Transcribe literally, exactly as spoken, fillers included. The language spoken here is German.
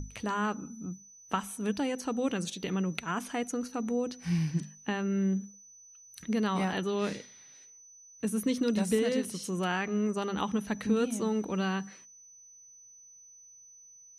klar, was wird da jetzt verboten? Also steht ja immer nur Gasheizungsverbot. ähm, genau, ja. also es ist nicht nur die das Bild sozusagen, sondern auch eine Verkürzung nee. oder